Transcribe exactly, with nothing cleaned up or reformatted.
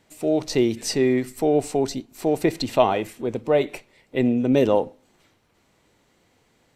forty to four forty, four fifty-five with a break in the middle.